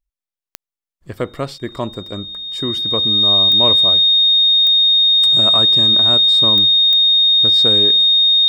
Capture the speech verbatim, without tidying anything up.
If I press the content and choose the button uh, modify, uh, I can add some, let's say,